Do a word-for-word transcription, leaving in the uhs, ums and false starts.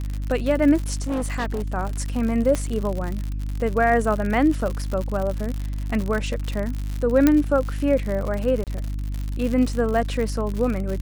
But yet amidst these happy thoughts came in this evil one, that whereas all the men folk spoke well of her, and worshipped her, the women folk feared her or hated her, even to the lecherous old woman who had